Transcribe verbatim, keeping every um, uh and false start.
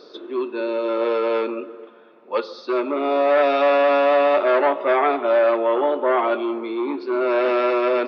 يسجدان والسماء رفعها ووضع الميزان